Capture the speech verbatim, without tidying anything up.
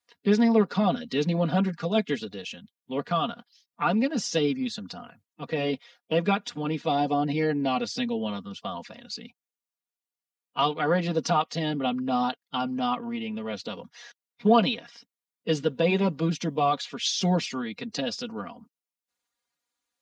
Disney Lorcana, Disney one hundred Collector's Edition, Lorcana. I'm going to save you some time, okay? They've got twenty-five on here. Not a single one of them is Final Fantasy. I'll, I read you the top ten, but I'm not, I'm not reading the rest of them. twentieth is the beta booster box for Sorcery Contested Realm.